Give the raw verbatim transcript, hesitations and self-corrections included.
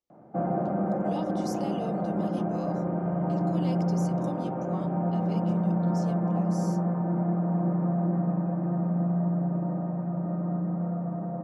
Lors du slalom de Maribor, elle collecte ses premiers points avec une onzième place.